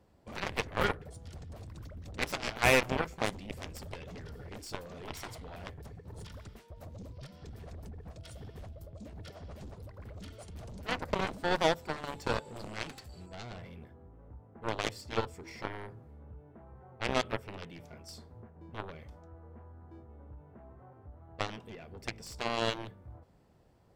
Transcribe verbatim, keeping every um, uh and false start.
I have nerfed my defense a bit here, right? So I guess that's why. Full health going into Knight nine. Or lifesteal for sure. I'm not nerfing my defense. No way. Um, yeah, we'll take the stun.